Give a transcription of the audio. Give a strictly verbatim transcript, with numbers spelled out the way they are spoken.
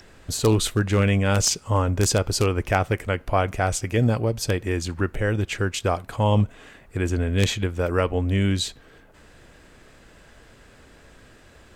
So for joining us on this episode of the Catholic Canuck podcast. Again, that website is repair the church dot com. It is an initiative that Rebel News